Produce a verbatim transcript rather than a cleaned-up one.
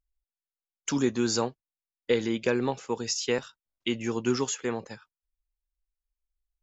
Tous les deux ans, elle est également forestière et dure deux jours supplémentaires.